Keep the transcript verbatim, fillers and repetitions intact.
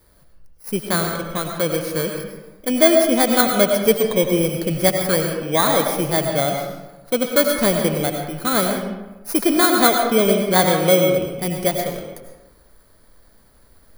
She found upon further search, and though she had not much difficulty in conjecturing why she had thus, for the first time been left behind, she could not help feeling rather lonely and desolate.